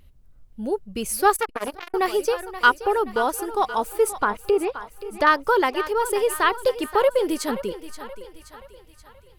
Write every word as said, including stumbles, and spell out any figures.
ମୁଁ ବିଶ୍ୱାସ କରିପାରୁ ନାହିଁ ଯେ ଆପଣ ବସ୍‌ଙ୍କ ଅଫିସ୍ ପାର୍ଟିରେ ଦାଗ ଲାଗିଥିବା ସେହି ସାର୍ଟଟି କିପରି ପିନ୍ଧିଛନ୍ତି।